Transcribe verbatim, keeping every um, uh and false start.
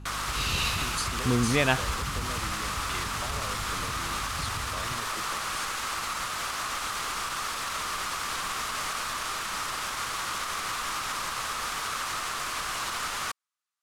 มึงเนี่ยนะ